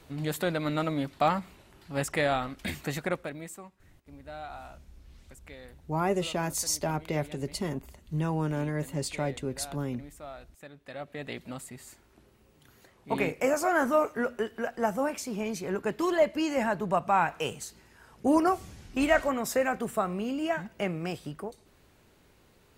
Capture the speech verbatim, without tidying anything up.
Yo estoy demandando a mi papá, ves que, uh, pues yo quiero permiso y me da, uh, pues que... Why the shots stopped after the tenth, no one on earth has tried to explain. Ok, esas son las dos, las dos exigencias. Lo que tú le pides a tu papá es, uno, ir a conocer a tu familia en México,